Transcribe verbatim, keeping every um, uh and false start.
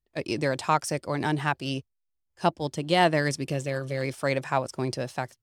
either a toxic or an unhappy couple together is because they're very afraid of how it's going to affect